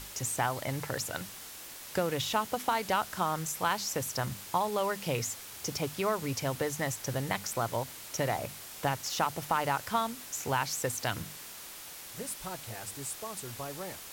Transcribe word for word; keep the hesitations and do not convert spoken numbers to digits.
to sell in person. Go to shopify.com slash system, all lowercase, to take your retail business to the next level today. That's shopify.com slash system. This podcast is sponsored by Ramp.